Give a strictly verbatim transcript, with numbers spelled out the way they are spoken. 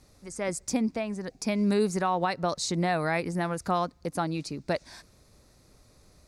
It says ten things, ten moves that all white belts should know, right? Isn't that what it's called? It's on YouTube. But